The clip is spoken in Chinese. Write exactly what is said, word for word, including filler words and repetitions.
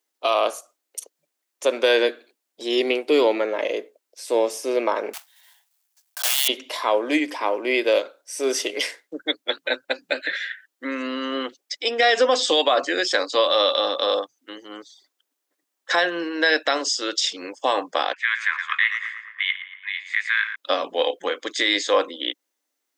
呃，真的移民对我们来说是蛮可以考虑考虑的事情。嗯，应该这么说吧，就是想说，呃呃呃，嗯哼，看那个当时情况吧，就是想说，哎，你你其实，呃，我我也不介意说你